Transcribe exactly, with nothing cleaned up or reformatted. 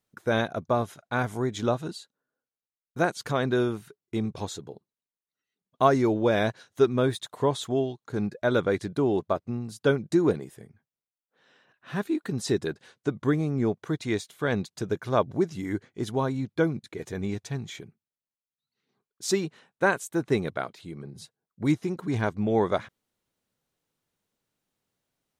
they're above-average lovers? That's kind of impossible. Are you aware that most crosswalk and elevator door buttons don't do anything? Have you considered that bringing your prettiest friend to the club with you is why you don't get any attention? See, that's the thing about humans. We think we have more of a